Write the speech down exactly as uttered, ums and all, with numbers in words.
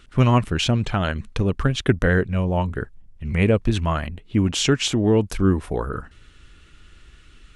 It went on for some time, till the prince could bear it no longer, and made up his mind he would search the world through for her.